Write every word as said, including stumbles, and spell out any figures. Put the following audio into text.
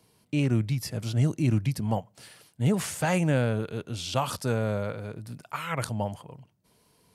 erudiet. Hij was een heel erudiete man. Een heel fijne, uh, zachte, uh, aardige man gewoon.